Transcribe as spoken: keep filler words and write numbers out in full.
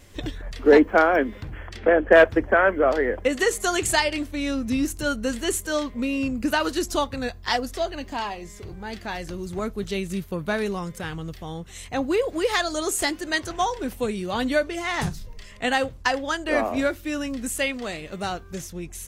Great times. Fantastic times out here. Is this still exciting for you? Do you still, does this still mean, because I was just talking to, I was talking to Kaiser, Mike Kaiser, who's worked with Jay-Z for a very long time on the phone, and we, we had a little sentimental moment for you on your behalf. And I, I wonder wow. if you're feeling the same way about this week's